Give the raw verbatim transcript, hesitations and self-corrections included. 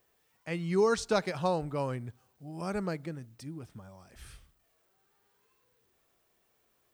And you're stuck at home going, what am I going to do with my life?